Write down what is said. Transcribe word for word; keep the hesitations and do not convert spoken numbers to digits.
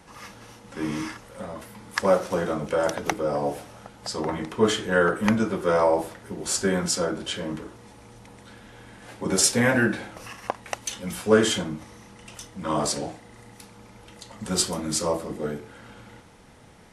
the uh, flat plate on the back of the valve, so when you push air into the valve, it will stay inside the chamber. With a standard inflation nozzle, this one is off of a